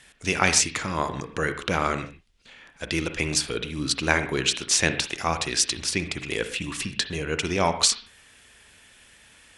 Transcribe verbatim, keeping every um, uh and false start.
The icy calm broke down. Adela Pingsford used language that sent the artist instinctively a few feet nearer to the ox.